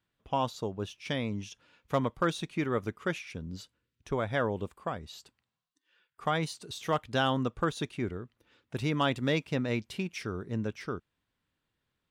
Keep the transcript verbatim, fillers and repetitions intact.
apostle was changed from a persecutor of the Christians to a herald of Christ. Christ struck down the persecutor that he might make him a teacher in the church.